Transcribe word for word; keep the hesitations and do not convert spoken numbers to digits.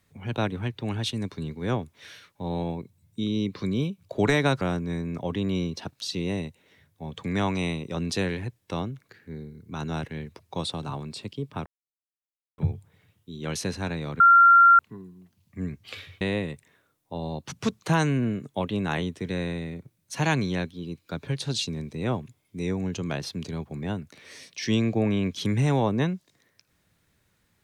활발히 활동을 하시는 분이고요. 어 이분이 고래가라는 어린이 잡지에 어 동명의 연재를 했던 그 만화를 묶어서 나온 책이 바로 이 열세 살의 여름. 음. 음. 예, 어 풋풋한 어린아이들의 사랑 이야기가 펼쳐지는데요. 내용을 좀 말씀드려 보면 주인공인 김혜원은